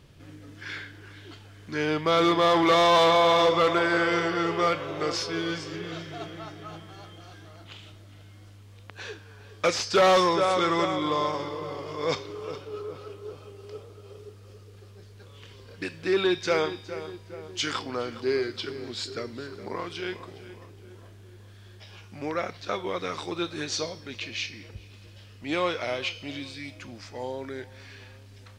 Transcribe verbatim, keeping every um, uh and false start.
نعم المولى ونعم النصير استغفر الله به دلتم چه خوننده چه مستمع مراجعه کن، مرتب باید از خودت حساب بکشی. میای عشق میریزی، طوفان